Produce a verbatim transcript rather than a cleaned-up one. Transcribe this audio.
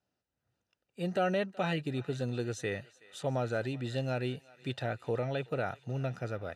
Internet बाहायगिरिफोरजों लोगोसे समाजारि बिजोङारि बिथा खौरांलाइफोरा मुंदांखा जाबाय।